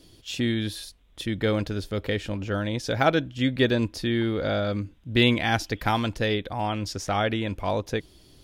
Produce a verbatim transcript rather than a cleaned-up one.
choose to go into this vocational journey. So how did you get into um, being asked to commentate on society and politics?